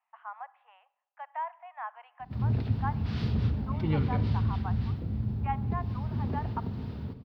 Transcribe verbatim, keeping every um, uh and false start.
मध्ये कतारचे नागरिकत्व स्वीकारले दोन हजार सहा पासून त्यांचा दोन हजार